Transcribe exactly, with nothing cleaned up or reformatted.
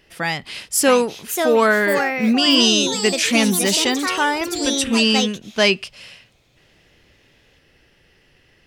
Friend. So, right. so for, for me, me, the, the transition, transition time between, between like, like